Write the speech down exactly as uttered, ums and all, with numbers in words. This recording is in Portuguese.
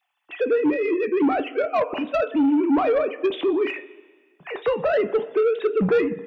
Sobre meios de climática, alcançassem um número maior de pessoas, ressaltar a importância também